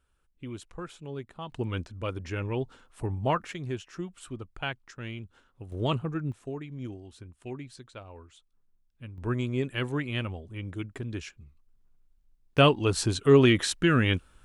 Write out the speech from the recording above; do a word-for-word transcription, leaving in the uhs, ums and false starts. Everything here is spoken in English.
He was personally complimented by the general for marching his troops with a pack train of one hundred forty mules in forty-six hours and bringing in every animal in good condition. Doubtless his early experience